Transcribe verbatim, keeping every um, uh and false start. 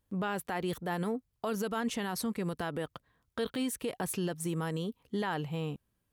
بعض تاریخ دانوں اور زبان شناسوں کے مطابق قرقیز کے اصل لفظی معنی لال ہیں۔